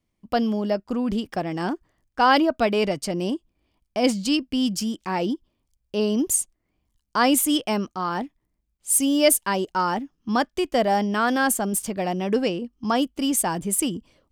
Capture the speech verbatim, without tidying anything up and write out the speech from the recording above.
ಸಂಪನ್ಮೂಲ ಕ್ರೋಢೀಕರಣ, ಕಾರ್ಯಪಡೆ ರಚನೆ, ಎಸ್‌ಜಿಪಿಜಿಐ, ಏಮ್ಸ್, ಐಸಿಎಂಆರ್, ಸಿಎಸ್ಐಆರ್ ಮತ್ತಿತರ ನಾನಾ ಸಂಸ್ಥೆಗಳ ನಡುವೆ ಮೈತ್ರಿ ಸಾಧಿಸಿ,